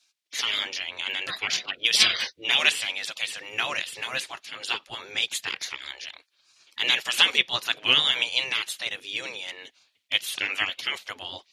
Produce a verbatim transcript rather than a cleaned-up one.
challenging, and then the question, like you said, noticing is, okay, so notice, notice what comes up, what makes that challenging. And then for some people, it's like, well, I'm in that state of union, it's, I'm very comfortable,